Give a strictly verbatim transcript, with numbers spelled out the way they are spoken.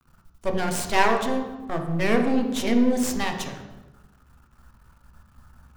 The nostalgia of nervy Jim the Snatcher.